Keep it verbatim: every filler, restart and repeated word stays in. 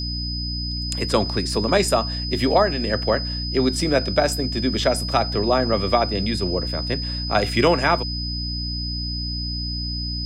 its own kli. So Lemaisa, if you are in an airport, it would seem that the best thing to do b'shas l'tchak to rely on Rav Avadia and use a water fountain. Uh, if you don't have a